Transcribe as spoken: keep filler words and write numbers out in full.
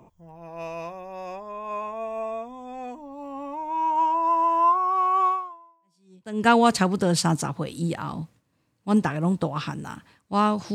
等到我差不多三十岁以后，阮大家拢大汉啦，我